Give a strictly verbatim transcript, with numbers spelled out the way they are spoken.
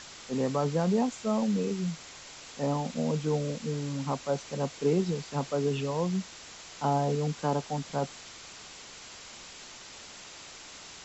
Ele é baseado em ação mesmo. É onde um, um rapaz que era preso, esse rapaz é jovem, aí um cara contrata